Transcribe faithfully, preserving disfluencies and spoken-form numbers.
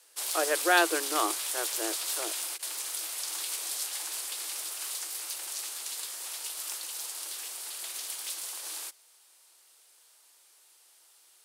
I had rather not have that touch.